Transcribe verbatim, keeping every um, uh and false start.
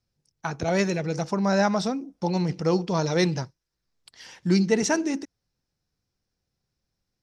a través de la plataforma de Amazon, pongo mis productos a la venta. Lo interesante de este